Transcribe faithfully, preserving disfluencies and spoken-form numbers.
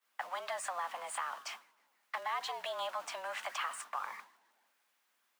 Windows eleven is out. Imagine being able to move the taskbar.